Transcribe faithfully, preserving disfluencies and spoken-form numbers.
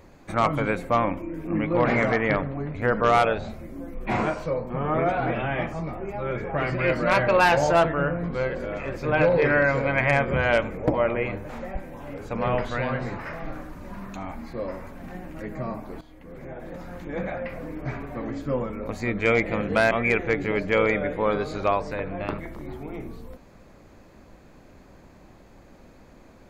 Off of his phone. I'm recording a video. Here, Baradas. All right. Nice. It's, it's not the Last Supper, but it's the last dinner I'm going to have uh, Orly. Some old friends. So, they comped us. Yeah. But we still ended up. We'll see if Joey comes back. I'll get a picture with Joey before this is all said and done.